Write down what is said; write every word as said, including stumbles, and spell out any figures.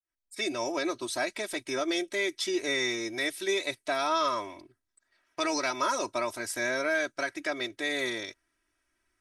Sí, no, bueno, tú sabes que efectivamente Chi- eh, Netflix está mm, programado para ofrecer eh, prácticamente